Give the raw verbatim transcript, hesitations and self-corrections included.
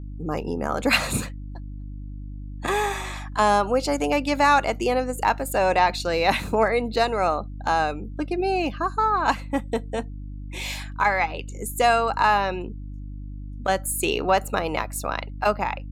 my email address, um, which I think I give out at the end of this episode, actually, or in general. Um, look at me. Haha. All right. So um, let's see. What's my next one? Okay.